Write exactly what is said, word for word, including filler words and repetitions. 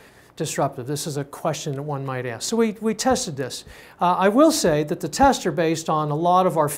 disruptive? This is a question that one might ask. So we, we tested this. Uh, I will say that the tests are based on a lot of our